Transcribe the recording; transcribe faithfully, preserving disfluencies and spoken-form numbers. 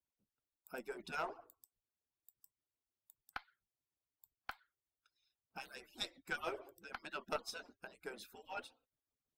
I go down and I hit go, the middle button, and it goes forward.